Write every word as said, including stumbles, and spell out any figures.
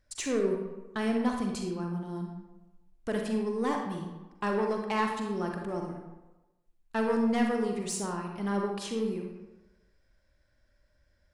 True, I am nothing to you, I went on. But if you will let me, I will look after you like a brother. I will never leave your side, and I will cure you.